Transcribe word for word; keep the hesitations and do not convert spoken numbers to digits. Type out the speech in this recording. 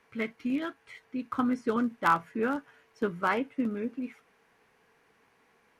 Plädiert die Kommission dafür, so weit wie möglich